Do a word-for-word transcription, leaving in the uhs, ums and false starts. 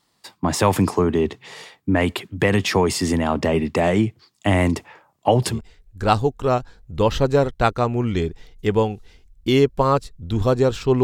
myself included, make better choices in our day-to-day and ultimately গ্রাহকরা দশ হাজার টাকা মূল্যের এবং এ পাঁচ দুই হাজার ষোলো